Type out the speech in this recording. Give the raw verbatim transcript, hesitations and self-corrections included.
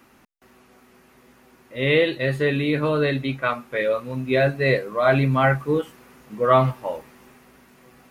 Él es el hijo del bicampeón mundial de rally Marcus Grönholm.